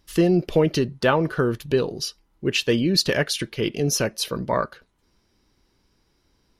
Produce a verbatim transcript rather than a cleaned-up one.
thin, pointed, down-curved bills, which they use to extricate insects from bark.